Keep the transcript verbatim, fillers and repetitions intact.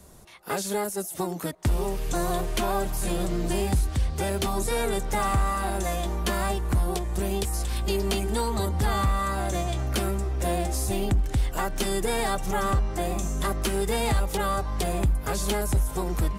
Aș vrea să-ți spun că tu mă porți în vis, de buzele tale n-ai cuprins. Nimic nu mă doare când te simt atât de aproape, atât de aproape. Aș vrea să-ți spun că